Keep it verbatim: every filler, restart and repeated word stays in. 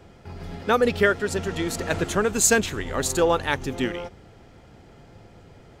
Not many characters introduced at the turn of the century are still on active duty.